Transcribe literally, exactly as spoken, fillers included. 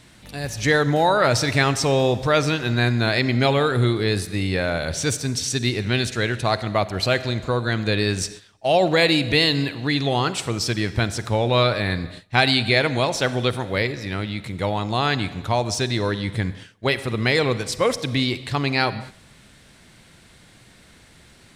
That's Jared Moore, uh, City Council President, and then uh, Amy Miller, who is the uh, Assistant City Administrator, talking about the recycling program that is already been relaunched for the city of Pensacola. And how do you get them? Well, several different ways. You know, you can go online, you can call the city, or you can wait for the mailer that's supposed to be coming out